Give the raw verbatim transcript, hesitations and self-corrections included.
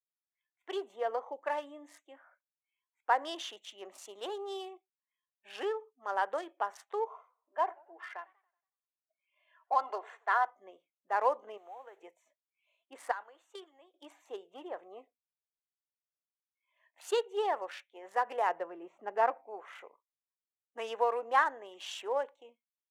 В пределах украинских, в помещичьем селении, жил молодой пастух Горбуша. Он был статный, дородный молодец и самый сильный из всей деревни. Все девушки заглядывались на Горбушу, на его румяные щеки,